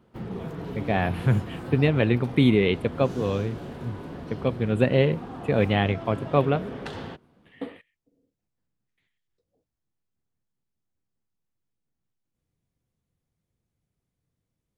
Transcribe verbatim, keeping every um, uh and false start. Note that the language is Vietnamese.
Với cả thứ nhất phải lên công ty để chấm công rồi. Chấm công thì nó dễ, chứ ở nhà thì khó chấm công lắm.